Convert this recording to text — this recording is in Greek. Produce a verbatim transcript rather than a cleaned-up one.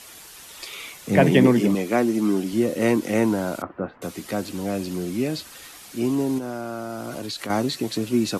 Κάτι ε, καινούργιο. Η μεγάλη δημιουργία, ένα από τα συστατικά της μεγάλης δημιουργίας είναι να ρισκάρεις και να ξεφύγεις από